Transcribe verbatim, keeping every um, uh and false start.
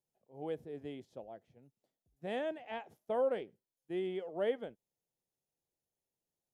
with the selection. Then at thirty, the Ravens